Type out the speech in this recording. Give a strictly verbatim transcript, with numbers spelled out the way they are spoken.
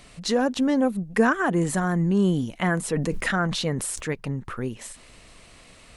"Judgment of God is on me," answered the conscience-stricken priest.